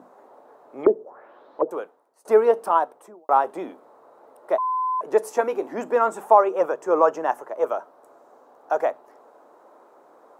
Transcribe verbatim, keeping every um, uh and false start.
What's the word? Stereotype to what I do. Okay, just show me again. Who's been on safari ever to a lodge in Africa? Ever? Okay.